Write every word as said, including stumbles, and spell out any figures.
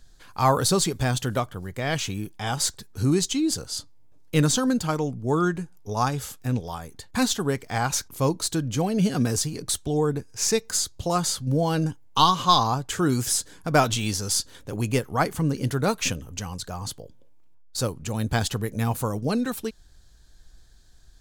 Our associate pastor, Doctor Rick Ashe, asked, "Who is Jesus?" In a sermon titled Word, Life, and Light, Pastor Rick asked folks to join him as he explored six plus one aha truths about Jesus that we get right from the introduction of John's Gospel. So join Pastor Rick now for a wonderfully